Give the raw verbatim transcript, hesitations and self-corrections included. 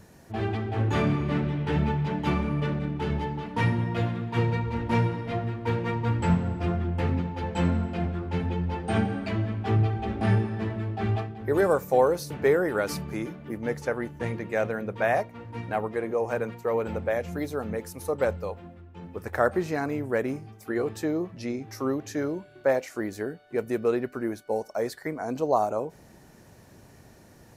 Here we have our forest berry recipe. We've mixed everything together in the bag. Now we're going to go ahead and throw it in the batch freezer and make some sorbetto. With the Carpigiani Ready three oh two G True two batch freezer, you have the ability to produce both ice cream and gelato.